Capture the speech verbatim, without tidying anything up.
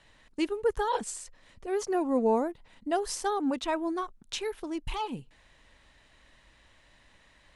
Leave him with us. There is no reward, no sum which I will not cheerfully pay."